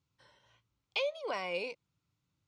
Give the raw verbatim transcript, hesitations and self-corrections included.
Anyway,